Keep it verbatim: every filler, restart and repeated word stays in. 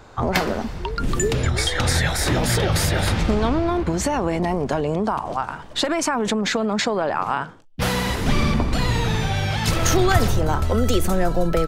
扛过他们了。要死要死要死要死要死要死！你能不能不再为难你的领导了？谁被下属这么说能受得了啊？出问题了，我们底层员工背。